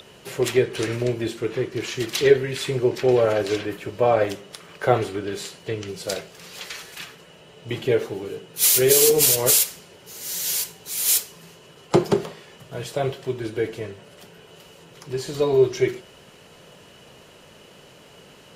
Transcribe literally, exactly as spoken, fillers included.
Forget to remove this protective sheet. Every single polarizer that you buy comes with this thing inside. Be careful with it. Spray a little more. Now it's time to put this back in. This is a little tricky.